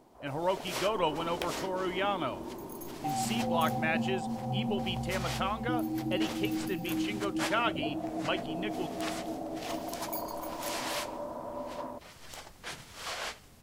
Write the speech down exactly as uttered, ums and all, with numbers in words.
and Hiroki Goto win over Toru Yano. In C-block matches, Evil beat Tamatonga, Eddie Kingston beat Shingo Takagi, Mikey Nicholson.